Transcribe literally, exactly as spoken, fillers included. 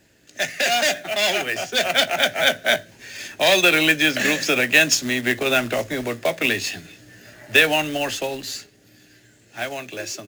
Always. All the religious groups are against me because I'm talking about population. They want more souls, I want less.